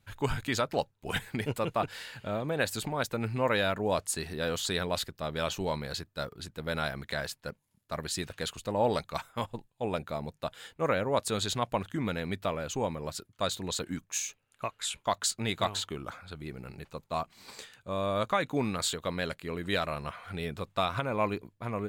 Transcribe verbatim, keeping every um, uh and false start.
kun kisat loppui. Niin tota, menestysmaista nyt Norja ja Ruotsi, ja jos siihen lasketaan vielä Suomi ja sitten, sitten Venäjä, mikä ei sitten tarvitse siitä keskustella ollenkaan, ollenkaan, mutta Norja ja Ruotsi on siis napannut kymmenen mitaleja, Suomella taisi tulla se yksi. Kaksi. Kaksi, niin kaksi no. kyllä, se viimeinen. Niin tota, Kai Kunnas, joka meilläkin oli vieraana, niin tota, hänellä oli, hän oli